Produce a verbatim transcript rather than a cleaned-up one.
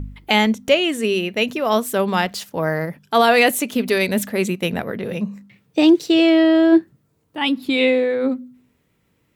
and Daisy. Thank you all so much for allowing us to keep doing this crazy thing that we're doing. Thank you. Thank you.